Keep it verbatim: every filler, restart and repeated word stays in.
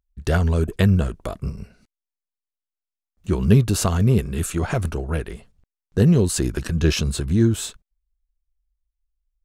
Download EndNote button. You'll need to sign in if you haven't already. Then you'll see the conditions of use,